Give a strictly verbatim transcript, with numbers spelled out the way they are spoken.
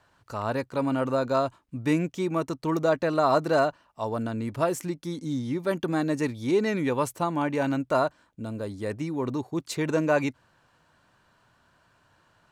ಕಾರ್ಯಕ್ರಮ ನಡ್ದಾಗ ಬೆಂಕಿ ಮತ್ ತುಳದಾಟೆಲ್ಲಾ ಆದ್ರ ಅವನ್ನ ನಿಭಾಯ್ಸ್ಲಿಕ್ಕಿ ಈ ಈವೆಂಟ್ ಮ್ಯಾನೆಜರ್ ಏನೇನ್ ವ್ಯವಸ್ಥಾ ಮಾಡ್ಯಾನಂತ ನಂಗ ಯದಿ ವಡದು ಹುಚ್ಚ್ ಹಿಡದಂಗಾಗಿತ್ತು.